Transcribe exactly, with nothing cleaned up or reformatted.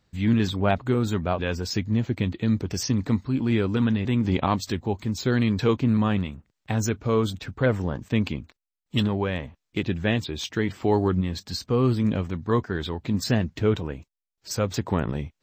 Uniswap goes about as a significant impetus in completely eliminating the obstacle concerning token mining, as opposed to prevalent thinking. In a way, it advances straightforwardness, disposing of the brokers or consent totally. Subsequently,